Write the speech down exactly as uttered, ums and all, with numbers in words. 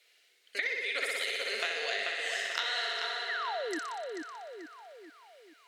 Very beautifully, by the way. Um,